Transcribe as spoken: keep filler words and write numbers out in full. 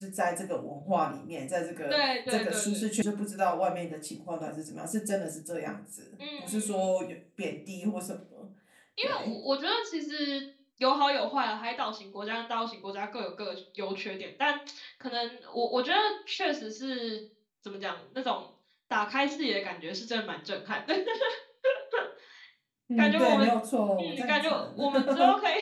是在这个文化里面，在这个对对这个舒适圈，就不知道外面的情况到底是怎么样，是真的是这样子，嗯、不是说贬低或什么。因为我觉得其实有好有坏啊，海岛型国家跟大陆型国家各有各的优缺点，但可能我我觉得确实是怎么讲，那种打开视野的感觉是真的蛮震撼的。感觉我们、嗯、没有错，嗯，感觉我们之后可以